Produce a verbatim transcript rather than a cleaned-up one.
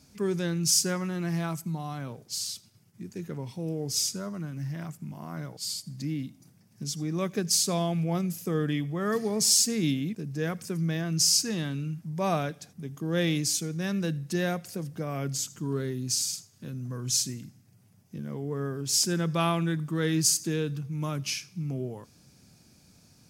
deeper than seven and a half miles. You think of a hole seven and a half miles deep. As we look at Psalm one thirty, where we'll see the depth of man's sin, but the grace, or then the depth of God's grace and mercy. You know, where sin abounded, grace did much more.